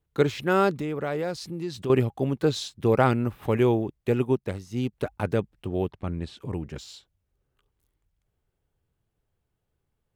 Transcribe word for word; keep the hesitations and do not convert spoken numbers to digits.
کرشنا دیورایا سنٛدِس دورِ حکومتس دوران پھۄلیٚو تیلگو تہذیٖب تہٕ ادب تہٕ ووت پننِس عروجس۔